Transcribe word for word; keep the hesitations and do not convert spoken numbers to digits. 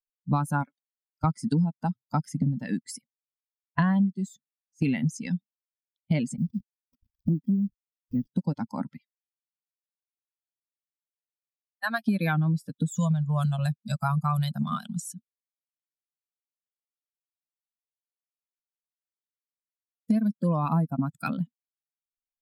Vasar kaksituhattakaksikymmentäyksi. Äänitys Silensio. Helsinki. Lukija Kettu Kotakorpi. Tämä kirja on omistettu Suomen luonnolle, joka on kauneinta maailmassa. Tervetuloa aikamatkalle.